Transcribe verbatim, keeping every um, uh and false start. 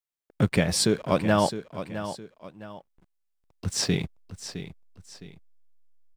Okay, so uh, okay, now, so, uh, now, so, uh, now, let's see, let's see, let's see.